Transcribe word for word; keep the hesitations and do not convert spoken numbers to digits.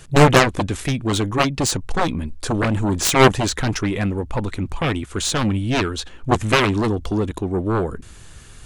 No doubt the defeat was a great disappointment to one who had served his country and the Republican Party for so many years with very little political reward.